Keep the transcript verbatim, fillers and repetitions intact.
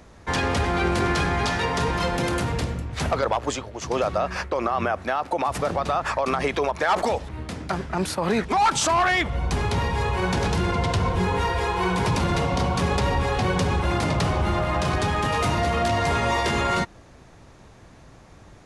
अगर बापूजी को कुछ हो जाता तो ना मैं अपने आप को माफ कर पाता और ना ही तुम अपने आप को। I'm sorry. Not sorry.